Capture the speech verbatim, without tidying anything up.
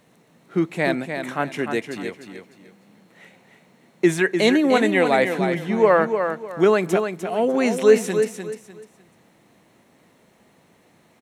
who can, who can contradict, contradict you? you? Is there, Is there anyone, anyone in your life, in your life who you are, you are willing to, willing to always, always listen to? Listen